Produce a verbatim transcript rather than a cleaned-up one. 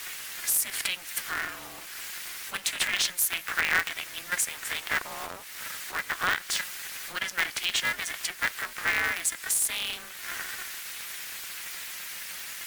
sifting through when two traditions say prayer, do they mean the same thing at all or not? What is meditation? Is it different from prayer? Is it the same?